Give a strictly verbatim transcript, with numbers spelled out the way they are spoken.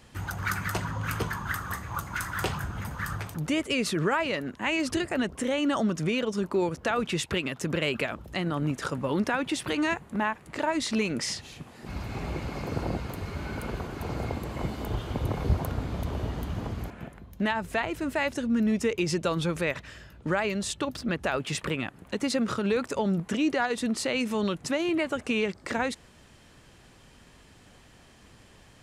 Dit is Ryan. Hij is druk aan het trainen om het wereldrecord touwtjespringen te breken. En dan niet gewoon touwtjespringen, maar kruislinks. Na vijfenvijftig minuten is het dan zover. Ryan stopt met touwtjespringen. Het is hem gelukt om drieduizend zevenhonderdtweeëndertig keer kruis...